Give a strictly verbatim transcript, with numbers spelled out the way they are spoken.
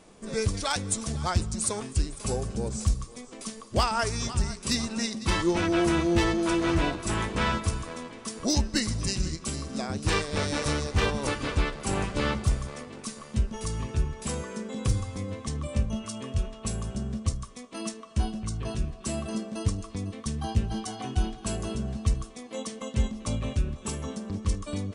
They try to hide something from us. Why the killing you? Who be the killer? Yeah,